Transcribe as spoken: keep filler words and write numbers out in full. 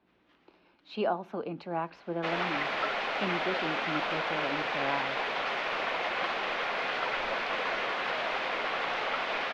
She also interacts with Elena, in addition to Makoto and Sarai.